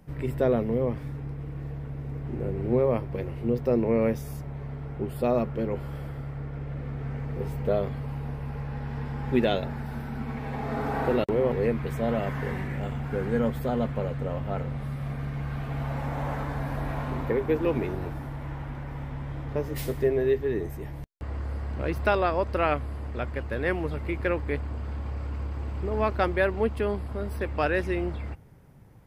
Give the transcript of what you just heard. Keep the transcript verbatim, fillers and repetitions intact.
Aquí está la nueva. La nueva, bueno, no está nueva, es usada, pero está cuidada. Esta es la nueva. Voy a empezar a, a aprender a usarla para trabajar. Creo que es lo mismo, casi no tiene diferencia. Ahí está la otra, la que tenemos aquí. Creo que no va a cambiar mucho, se parecen.